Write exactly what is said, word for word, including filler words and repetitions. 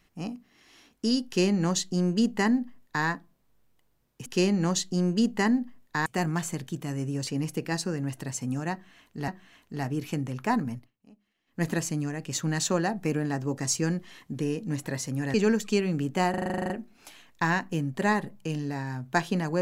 ¿eh? y que nos invitan a que nos invitan a estar más cerquita de Dios, y en este caso de Nuestra Señora, la, la Virgen del Carmen. Nuestra Señora, que es una sola, pero en la advocación de Nuestra Señora. Yo los quiero invitar a entrar en la página web